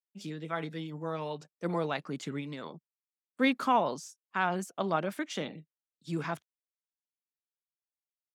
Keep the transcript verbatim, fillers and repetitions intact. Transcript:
you, they've already been in your world, they're more likely to renew. Free calls has a lot of friction. You have